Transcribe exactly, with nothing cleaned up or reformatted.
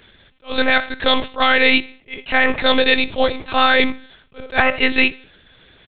Doesn't have to come Friday. It can come at any point in time. But that is a